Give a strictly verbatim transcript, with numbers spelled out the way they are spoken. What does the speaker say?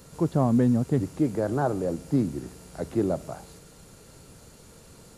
Cochabambeño, ¿a qué? ¿De qué ganarle al Tigre aquí en La Paz?